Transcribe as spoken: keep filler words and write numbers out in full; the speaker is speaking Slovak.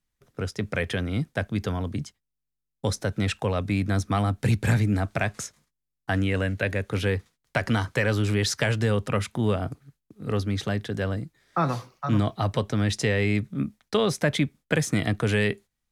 Proste prečo nie? Tak by to malo byť. Ostatne škola by nás mala pripraviť na prax a nie len tak akože tak na, teraz už vieš z každého trošku a rozmýšľaj čo ďalej. Áno, áno. No a potom ešte aj to stačí presne akože